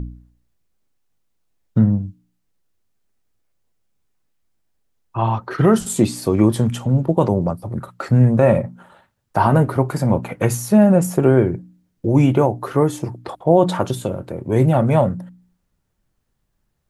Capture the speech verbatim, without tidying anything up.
음. 아, 그럴 수 있어. 요즘 정보가 너무 많다 보니까. 근데 나는 그렇게 생각해. 에스엔에스를 오히려 그럴수록 더 자주 써야 돼. 왜냐하면